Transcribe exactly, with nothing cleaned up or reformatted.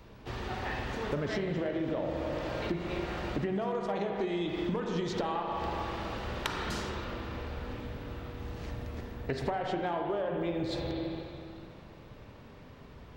The machine's ready to go. If you notice, I hit the emergency stop. It's flashing now red, means